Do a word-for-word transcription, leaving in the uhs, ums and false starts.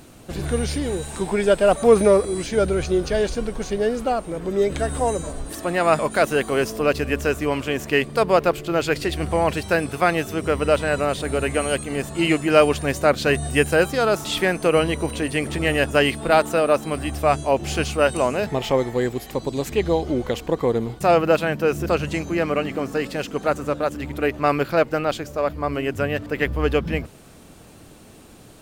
Wszystko ruszyło. Kukurydza teraz pozdno ruszyła do rośnięcia, a jeszcze do koszenia niezdatna, bo miękka kolba. Wspaniała okazja, jaką jest stulecie diecezji łomżyńskiej. To była ta przyczyna, że chcieliśmy połączyć te dwa niezwykłe wydarzenia dla naszego regionu, jakim jest i jubileusz najstarszej diecezji oraz święto rolników, czyli dziękczynienie za ich pracę oraz modlitwa o przyszłe plony. Marszałek województwa podlaskiego Łukasz Prokorym. Całe wydarzenie to jest to, że dziękujemy rolnikom za ich ciężką pracę, za pracę, dzięki której mamy chleb na naszych stołach, mamy jedzenie, tak jak powiedział pięknie